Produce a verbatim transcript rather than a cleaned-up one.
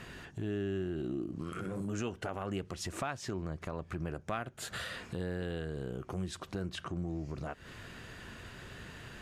Uh, o jogo estava ali a parecer fácil naquela primeira parte, uh, com executantes como o Bernardo